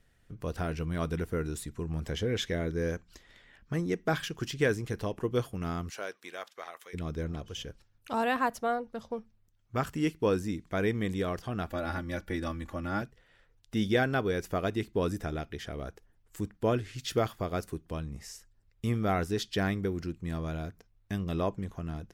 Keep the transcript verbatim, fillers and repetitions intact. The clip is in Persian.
با ترجمه عادل فردوسی پور منتشرش کرده. من یه بخش کوچیکی از این کتاب رو بخونم، شاید بی ربط به حرفای نادر نباشه. آره حتما بخون. وقتی یک بازی برای میلیاردها نفر اهمیت پیدا می‌کند، دیگر نباید فقط یک بازی تلقی شود. فوتبال هیچ وقت فقط فوتبال نیست. این ورزش جنگ به وجود می‌آورد، انقلاب می‌کند،